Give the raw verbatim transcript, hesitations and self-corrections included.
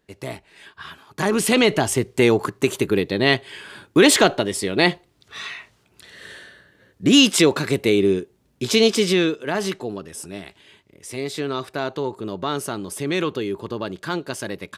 て、あのだいぶ攻めた設定を送ってきてくれてね、嬉しかったですよね。リーチをかけている一日中ラジコもですね、先週のアフタートークのバンさんの攻めろという言葉に感化されて